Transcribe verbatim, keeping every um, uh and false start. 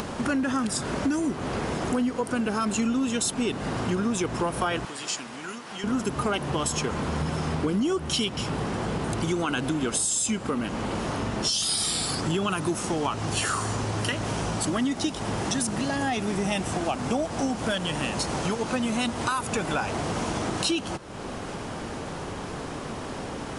Open the hands. No. When you open the arms, you lose your speed. You lose your profile position. You, lo you lose the correct posture. When you kick, you want to do your Superman. You want to go forward. Okay? So when you kick, just glide with your hand forward. Don't open your hands. You open your hand after glide. Kick